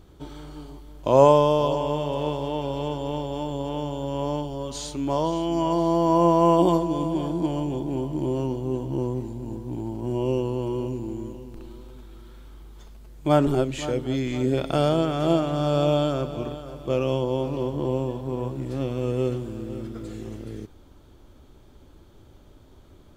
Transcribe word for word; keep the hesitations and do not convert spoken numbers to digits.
من هم شبیه ابر برایم